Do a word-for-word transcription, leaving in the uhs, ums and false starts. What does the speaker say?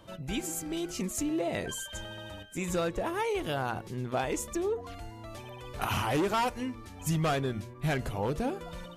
Dieses Mädchen Celeste. Sie sollte heiraten, weißt du? Heiraten? Sie meinen Herrn Kauter?